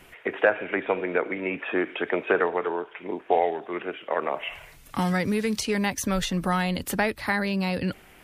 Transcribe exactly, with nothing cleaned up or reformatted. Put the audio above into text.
it's definitely something that we need to, to consider whether we're to move forward with it or not. All right, moving to your next motion, Brian. It's about carrying out an